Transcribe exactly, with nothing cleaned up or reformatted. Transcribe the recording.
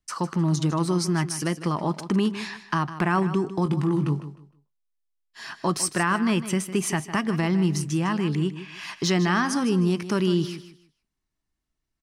schopnosť rozoznať svetlo od tmy a pravdu od bludu. Od správnej cesty sa tak veľmi vzdialili, že názory niektorých